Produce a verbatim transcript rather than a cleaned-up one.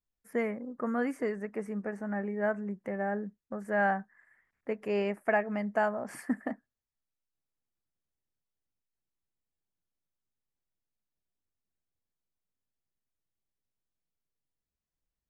Sí, como dices, de que sin personalidad literal, o sea, de que fragmentados.